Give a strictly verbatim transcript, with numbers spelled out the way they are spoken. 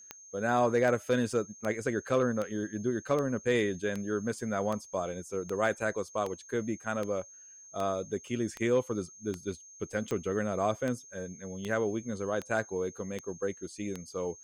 But now they got to finish a, like it's like you're coloring a, you're you're, you're coloring a page and you're missing that one spot, and it's the, the right tackle spot, which could be kind of a uh, the Achilles heel for this, this this potential juggernaut offense. And and when you have a weakness at right tackle, it could make or break your season. So